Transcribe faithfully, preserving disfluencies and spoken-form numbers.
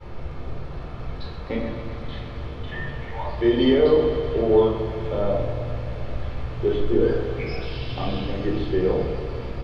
Video or uh, just do it. I'm just going to get still.